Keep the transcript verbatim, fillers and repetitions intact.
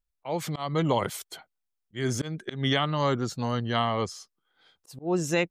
Aufnahme läuft. Wir sind im Januar des neuen Jahres. zwei Komma sechs